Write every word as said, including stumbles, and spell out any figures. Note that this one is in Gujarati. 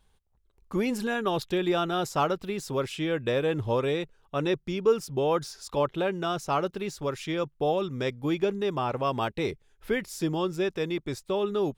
ક્વીન્સલેન્ડ, ઓસ્ટ્રેલિયાના સાડત્રીસ વર્ષીય ડેરેન હોરે અને પીબલ્સ, બોર્ડર્સ, સ્કોટલેન્ડના સાડત્રીસ વર્ષીય પોલ મેકગુઇગનને મારવા માટે ફિટ્ઝસિમોન્સે તેની પિસ્તોલનો